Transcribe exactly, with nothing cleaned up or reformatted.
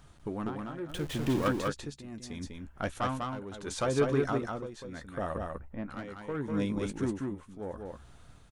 But when, but when I undertook to do artistic dancing, I found I was decidedly out of place in that crowd, and I accordingly withdrew from the floor.